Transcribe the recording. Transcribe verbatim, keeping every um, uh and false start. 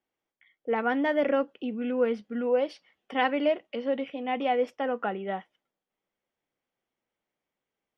La banda de rock y blues Blues Traveler es originaria de esta localidad.